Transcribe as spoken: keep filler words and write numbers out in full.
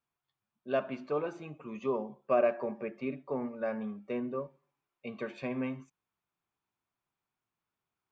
La pistola se incluyó para competir con la Nintendo Entertainment System.